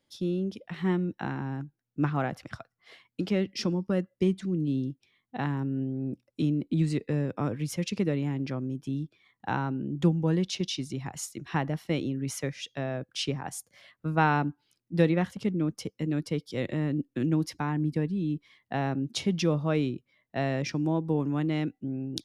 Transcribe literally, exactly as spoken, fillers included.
کینگ هم مهارت میخواد. اینکه شما باید بدونی این ریسرچی که داری انجام میدی دنبال چه چیزی هستیم، هدف این ریسرچ چی هست و داری وقتی که نوت, نوت, نوت برمیداری چه جاهایی شما به عنوان